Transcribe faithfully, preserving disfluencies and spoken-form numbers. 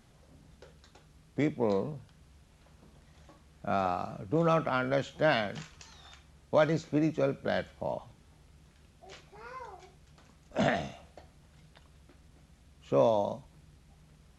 people uh, do not understand what is spiritual platform. So,